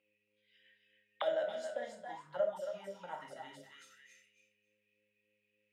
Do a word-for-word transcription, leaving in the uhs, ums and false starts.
A la vista encontramos siembras de cerezo.